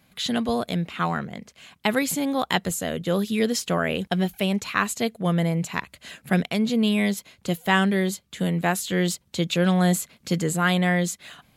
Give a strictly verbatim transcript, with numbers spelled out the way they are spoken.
Actionable empowerment. Every single episode, you'll hear the story of a fantastic woman in tech, from engineers to founders to investors to journalists to designers.